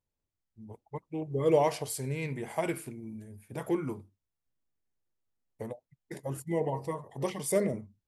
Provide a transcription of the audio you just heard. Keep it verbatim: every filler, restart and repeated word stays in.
برضه بقاله عشر سنين بيحارب في ال- في ده كله. يعني ألفين وأربعتاشر حداشر سنة.